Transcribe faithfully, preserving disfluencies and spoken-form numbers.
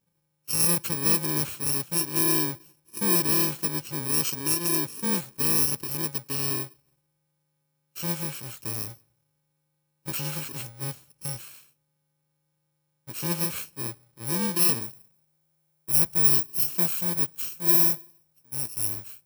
I can live in yourself, not knowing who it is that we can worship, not knowing who's there at the end of the day. Jesus is there. And Jesus is with us. And Jesus will one day operate as we see the true light of.